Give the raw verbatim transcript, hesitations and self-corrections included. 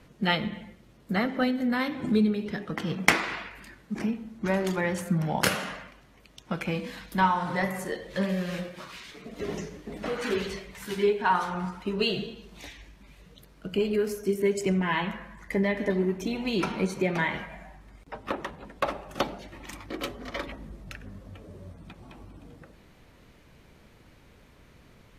nine, nine point nine millimeter. Okay, okay, very very small. Okay, now let's uh, put it slip on T V. Okay, use this H D M I, connect with T V H D M I.